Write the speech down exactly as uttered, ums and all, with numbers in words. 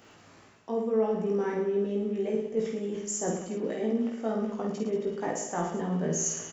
Overall demand remained relatively subdued and firms continued to cut staff numbers.